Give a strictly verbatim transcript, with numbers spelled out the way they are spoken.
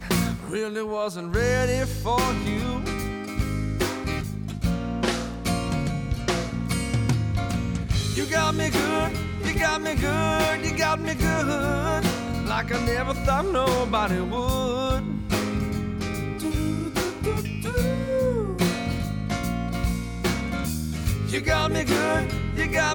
Really wasn't ready for you. You got me good, you got me good, you got me good, like I never thought nobody would. You got me good, you got